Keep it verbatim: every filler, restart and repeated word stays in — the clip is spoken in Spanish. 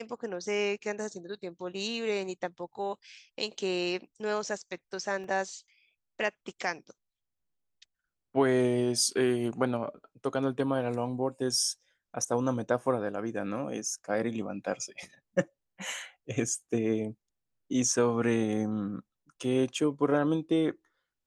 tiempo que no sé qué andas haciendo en tu tiempo libre, ni tampoco en qué nuevos aspectos andas practicando. Pues, eh, bueno, tocando el tema de la longboard es hasta una metáfora de la vida, ¿no? Es caer y levantarse. Este, y sobre mm, qué he hecho, pues realmente